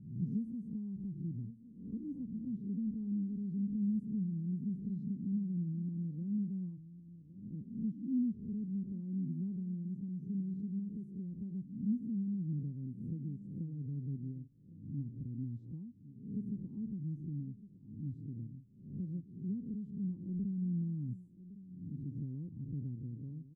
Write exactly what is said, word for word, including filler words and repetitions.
Že sa stala tak iba. Potom sa pýtam študentov a oni hovoria, že my to nestíhame, my sme strašne unavení, my máme veľmi veľa tých iných predmetov a iných zadaní a my sa musíme učiť na testy a tak a my si nemôžeme dovoliť sedieť celé do obedie na prednáškach, keď si to aj tak musíme naštudovať. Takže ja trošku na obranu nás, učiteľov a pedagógov,